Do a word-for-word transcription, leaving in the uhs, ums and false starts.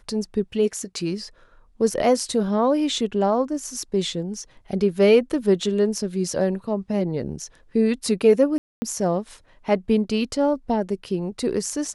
captain's perplexities was as to how he should lull the suspicions and evade the vigilance of his own companions, who, together with himself, had been detailed by the king to assist